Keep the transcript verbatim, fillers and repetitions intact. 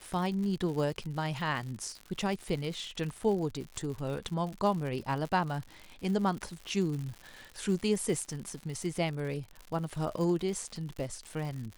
fine needlework in my hands, which I finished and forwarded to her at Montgomery, Alabama, in the month of June, through the assistance of Missus Emery, one of her oldest and best friends.